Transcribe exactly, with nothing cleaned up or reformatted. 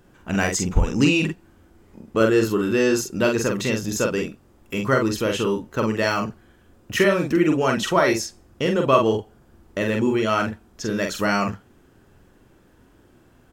a nineteen-point lead. But it is what it is. Nuggets have a chance to do something incredibly special, coming down, trailing three to one twice in the bubble, and then moving on to the next round.